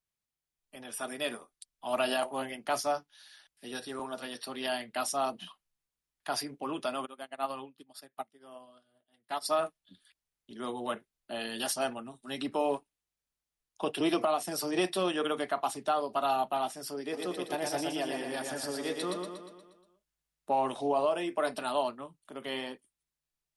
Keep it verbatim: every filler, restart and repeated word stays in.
en el Sardinero. Ahora ya juegan en casa. Ellos llevan una trayectoria en casa casi impoluta, ¿no? Creo que han ganado los últimos seis partidos en casa. Y luego, bueno, eh, ya sabemos, ¿no? Un equipo construido para el ascenso directo, yo creo que capacitado para, para el ascenso directo, que está en esa línea de, de ascenso directo por jugadores y por entrenador, ¿no? Creo que